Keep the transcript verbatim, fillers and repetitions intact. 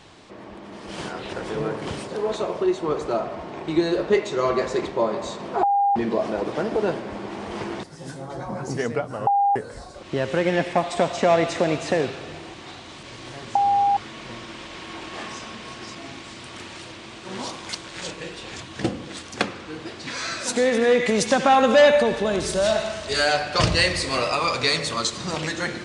What sort of police work's that? You get a picture or get six points? I'm being blackmailed if anybody. I'm getting blackmailed. Yeah, bring in the Foxtrot Charlie twenty-two. Excuse me, can you step out of the vehicle, please, sir? Yeah, got a game tomorrow. I've got a game tomorrow. I'm having a drink.